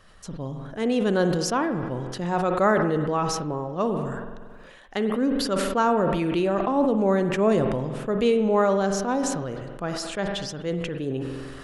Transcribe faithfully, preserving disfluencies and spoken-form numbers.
and even undesirable to have a garden in blossom all over, and groups of flower beauty are all the more enjoyable for being more or less isolated by stretches of intervening